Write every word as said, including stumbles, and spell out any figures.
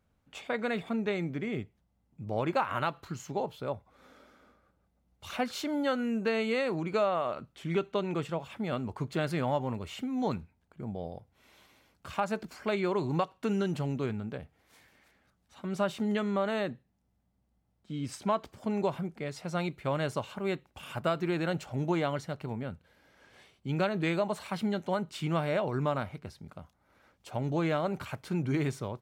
최근에 현대인들이 머리가 안 아플 수가 없어요. 팔십 년대에 우리가 즐겼던 것이라고 하면 뭐 극장에서 영화 보는 거, 신문, 그리고 뭐 카세트 플레이어로 음악 듣는 정도였는데 삼사십 년 만에 이 스마트폰과 함께 세상이 변해서 하루에 받아들여야 되는 정보의 양을 생각해 보면 인간의 뇌가 뭐 사십 년 동안 진화해야 얼마나 했겠습니까? 정보의 양은 같은 뇌에서